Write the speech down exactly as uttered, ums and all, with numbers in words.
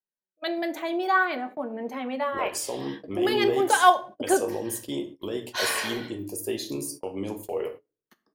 มันมันใช้ไม่ได้นะคุณมันใช้ไม่ได้ Like some main ไม่งั้นคุณก็ lakes เอา คือ as Solomsky Lake has seen infestations of milfoil.